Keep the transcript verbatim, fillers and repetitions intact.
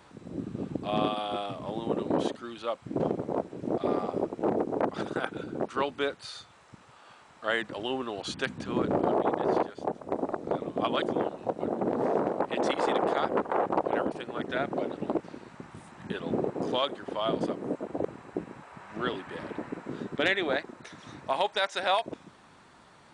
uh, aluminum screws up, uh, drill bits, right? Aluminum will stick to it. I mean, it's just, I, don't know, I like aluminum, but it's easy to cut and everything like that, but it'll, it'll clog your files up really bad. But anyway, I hope that's a help.